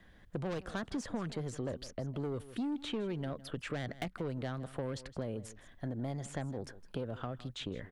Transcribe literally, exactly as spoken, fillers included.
The boy clapped his horn to his lips and blew a few cheery notes which ran echoing down the forest glades, and the men assembled gave a hearty cheer.